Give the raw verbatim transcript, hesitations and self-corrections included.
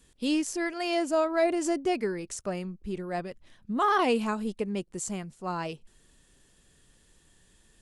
"He certainly is all right as a digger," exclaimed Peter Rabbit. "My, how he can make the sand fly!"